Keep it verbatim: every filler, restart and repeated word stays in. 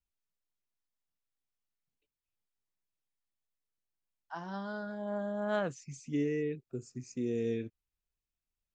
Ah, sí, cierto, sí, cierto.